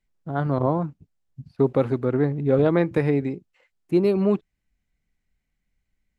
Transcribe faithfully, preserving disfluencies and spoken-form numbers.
Ah, no, súper, súper bien. Y obviamente, Heidi, tiene mucho